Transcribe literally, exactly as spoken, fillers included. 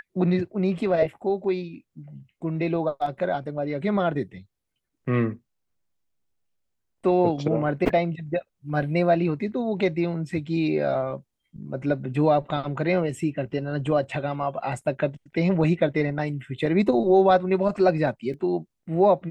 उन्हीं उन्हीं की वाइफ को कोई गुंडे लोग आकर आतंकवादी आके मार देते हैं। हम्म तो अच्छा वो मरते टाइम जब जब मरने वाली होती है तो वो कहती है उनसे कि आ, मतलब जो आप काम कर रहे हो वैसे ही करते रहना, जो अच्छा काम आप आज तक करते हैं वही करते रहना इन फ्यूचर भी। तो वो बात उन्हें बहुत लग जाती है, तो वो अपने